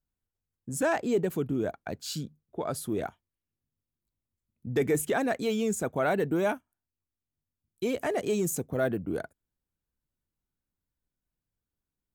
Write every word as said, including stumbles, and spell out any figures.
Za a iya dafa doya a ci ko a soya. Da gaske ana iya yin sakwara da doya? Eh, ana iya yin sakwara da doya.